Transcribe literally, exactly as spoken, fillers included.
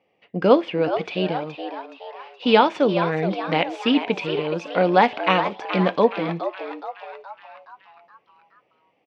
Go through a potato. He also learned that seed potatoes are left out in the open.